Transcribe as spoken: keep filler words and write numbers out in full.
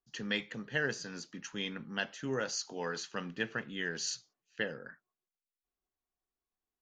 to make comparisons between Matura scores from different years fairer.